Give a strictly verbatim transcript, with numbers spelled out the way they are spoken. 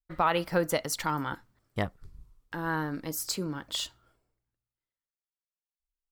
body codes it as trauma. Yep. Um, it's too much.